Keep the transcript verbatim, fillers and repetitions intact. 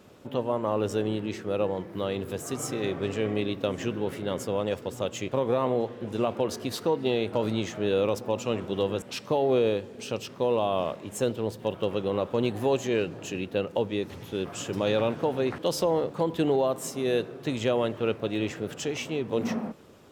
Ale zamieniliśmy remont na inwestycje i będziemy mieli tam źródło finansowania w postaci programu dla Polski Wschodniej. Powinniśmy rozpocząć budowę szkoły, przedszkola i centrum sportowego na Ponikwodzie, czyli ten obiekt przy Majerankowej. To są kontynuacje tych działań, które podjęliśmy wcześniej, bądź